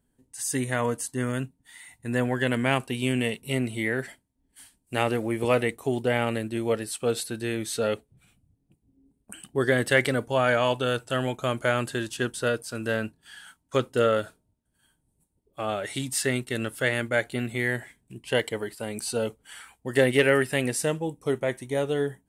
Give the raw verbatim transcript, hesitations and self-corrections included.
to see how it's doing. And then we're going to mount the unit in here now that we've let it cool down and do what it's supposed to do. So we're going to take and apply all the thermal compound to the chipsets, and then put the uh, heat sink and the fan back in here and check everything. So we're going to get everything assembled, put it back together,